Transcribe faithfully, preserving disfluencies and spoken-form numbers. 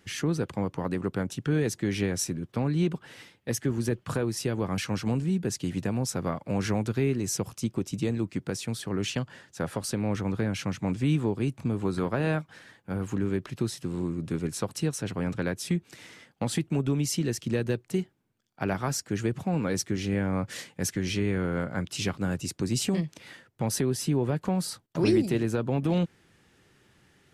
choses. Après, on va pouvoir développer un petit peu. Est-ce que j'ai assez de temps libre? Est-ce que vous êtes prêt aussi à avoir un changement de vie? Parce qu'évidemment, ça va engendrer les sorties quotidiennes, l'occupation sur le chien. Ça va forcément engendrer un changement de vie, vos rythmes, vos horaires. Euh, vous levez plus tôt si vous devez le sortir. Ça, je reviendrai là-dessus. Ensuite, mon domicile, est-ce qu'il est adapté à la race que je vais prendre? Est-ce que j'ai un, est-ce que j'ai euh, un petit jardin à disposition? mmh. Pensez aussi aux vacances pour oui. éviter les abandons.